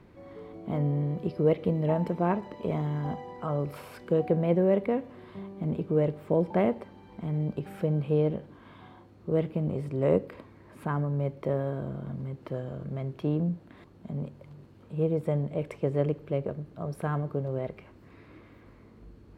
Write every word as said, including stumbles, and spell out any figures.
En ik werk in de ruimtevaart uh, als keukenmedewerker en ik werk voltijd. En ik vind hier werken is leuk, samen met, uh, met uh, mijn team. En hier is een echt gezellig plek om, om samen te kunnen werken.